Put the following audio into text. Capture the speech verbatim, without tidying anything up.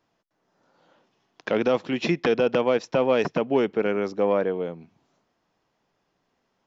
Когда включить, тогда давай вставай, с тобой переразговариваем.